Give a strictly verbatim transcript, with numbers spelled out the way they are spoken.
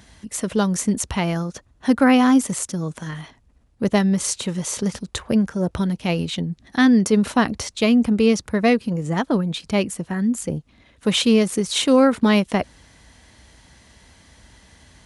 cheeks have long since paled. Her grey eyes are still there, with their mischievous little twinkle upon occasion, and, in fact, Jane can be as provoking as ever when she takes a fancy, for she is as sure of my affection